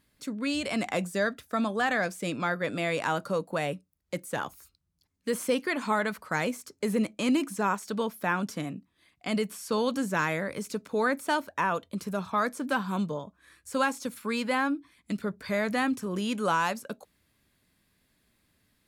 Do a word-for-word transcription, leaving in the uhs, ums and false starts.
to read an excerpt from a letter of Saint Margaret Mary Alacoque itself. The Sacred Heart of Christ is an inexhaustible fountain, and its sole desire is to pour itself out into the hearts of the humble so as to free them and prepare them to lead lives according